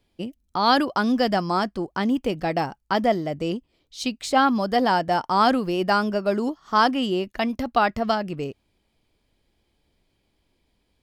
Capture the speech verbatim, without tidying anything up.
ಆರು ಅಂಗದ ಮಾತು ಅನಿತೆ ಗಡ ಅದಲ್ಲದೆ ಶಿಕ್ಷಾ ಮೊದಲಾದ ಆರು ವೇದಾಂಗಗಳೂ ಹಾಗೆಯೇ ಕಂಠಪಾಠವಾಗಿವೆ.